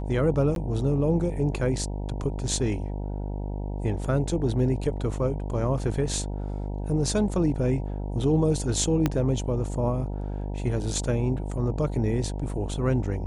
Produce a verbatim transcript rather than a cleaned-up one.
The Arabella was no longer encased to put to sea. The Infanta was merely kept afloat by artifice, and the San Felipe was almost as sorely damaged by the fire she had sustained from the buccaneers before surrendering.